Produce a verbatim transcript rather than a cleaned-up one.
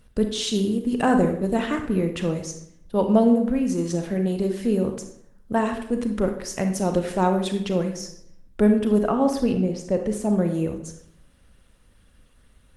But she, the other, with a happier choice, dwelt 'mong the breezes of her native fields, laughed with the brooks, and saw the flowers rejoice, brimmed with all sweetness that the summer yields.